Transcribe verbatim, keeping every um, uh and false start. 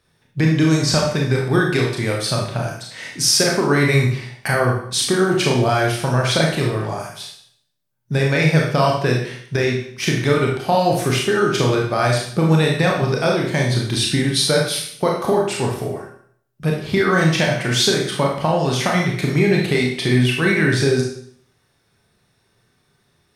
been doing something that we're guilty of sometimes, separating our spiritual lives from our secular lives. They may have thought that they should go to Paul for spiritual advice, but when it dealt with other kinds of disputes, that's what courts were for. But here in chapter six, what Paul is trying to communicate to his readers is